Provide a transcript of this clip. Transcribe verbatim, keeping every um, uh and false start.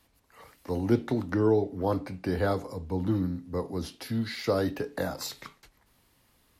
The little girl wanted to have a balloon but was too shy to ask.